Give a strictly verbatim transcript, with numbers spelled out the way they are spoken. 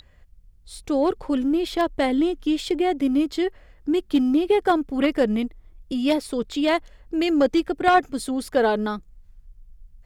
Store खु'ल्लने शा पैह्लें किश गै दिनें च में किन्ने गै कम्म पूरे करने न, इ'यै सोचियै में मती घबराट मसूस करा 'रना आं।